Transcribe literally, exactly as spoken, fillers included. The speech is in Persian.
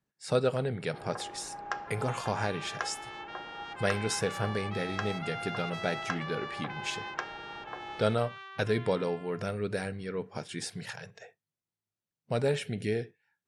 صادقانه میگم پاتریس، انگار خواهرش هستی. و این رو صرفاً به این دلیل نمیگم که دانا بدجوری داره پیر میشه. دانا ادای بالا آوردن رو در میاره و پاتریس میخنده. مادرش میگه